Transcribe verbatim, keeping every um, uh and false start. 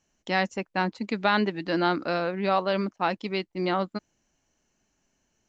Gerçekten çünkü ben de bir dönem e, rüyalarımı takip ettim, yazdım.